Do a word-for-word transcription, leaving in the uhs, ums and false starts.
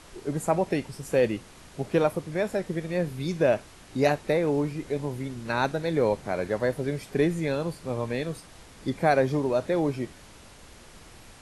eu me sabotei com essa série. Porque ela foi a primeira série que eu vi na minha vida. E até hoje eu não vi nada melhor, cara. Já vai fazer uns treze anos, mais ou menos. E, cara, juro, até hoje...